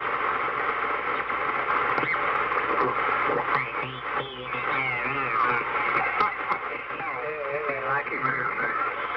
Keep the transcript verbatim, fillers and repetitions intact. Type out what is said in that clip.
I think he is